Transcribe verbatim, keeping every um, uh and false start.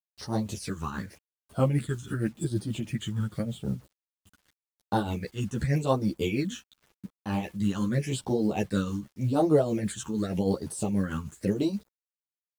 trying to survive. How many kids are, is a teacher teaching in a classroom? Um, it depends on the age. At the elementary school, at the younger elementary school level, it's somewhere around thirty.